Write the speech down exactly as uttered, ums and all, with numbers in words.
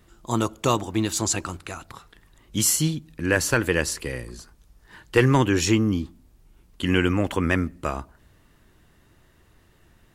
En octobre mille neuf cent cinquante-quatre. Ici, la salle Velasquez. Tellement de génie qu'il ne le montre même pas.